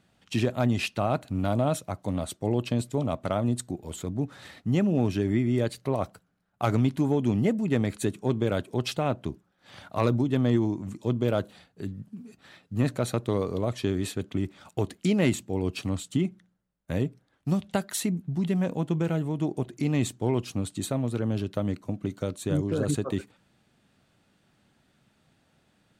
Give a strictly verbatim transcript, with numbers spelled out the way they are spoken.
Čiže ani štát na nás, ako na spoločenstvo, na právnickú osobu, nemôže vyvíjať tlak. Ak my tú vodu nebudeme chcieť odberať od štátu, ale budeme ju odberať, dneska sa to ľahšie vysvetlí, od inej spoločnosti, hej, no tak si budeme odoberať vodu od inej spoločnosti. Samozrejme, že tam je komplikácia už zase tých...